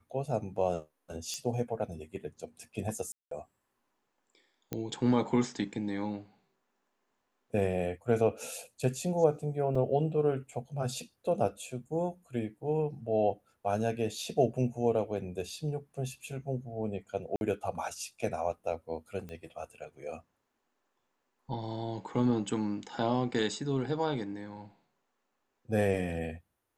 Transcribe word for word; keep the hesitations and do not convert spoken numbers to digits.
바꿔서 한번 시도해보라는 얘기를 좀 듣긴 했었어요. 오, 정말 그럴 수도 있겠네요. 네, 그래서 제 친구 같은 경우는 온도를 조금 한 십 도 낮추고, 그리고 뭐 만약에 십오 분 구우라고 했는데 십육 분, 십칠 분 구우니까 오히려 더 맛있게 나왔다고 그런 얘기도 하더라고요. 아, 그러면 좀 다양하게 시도를 해봐야겠네요. 네.